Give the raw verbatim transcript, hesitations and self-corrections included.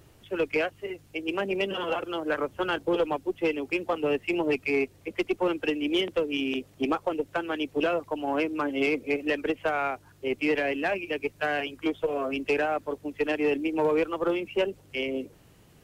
Eso lo que hace es ni más ni menos darnos la razón al pueblo mapuche de Neuquén cuando decimos de que este tipo de emprendimientos y, y más cuando están manipulados como es, es, es la empresa eh, Piedra del Águila, que está incluso integrada por funcionarios del mismo gobierno provincial, eh,